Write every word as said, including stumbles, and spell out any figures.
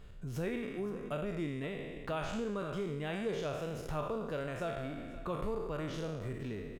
झैन उल अबिदिनने काश्मीरमध्ये न्याय्य शासन स्थापन करण्यासाठी कठोर परिश्रम घेतले.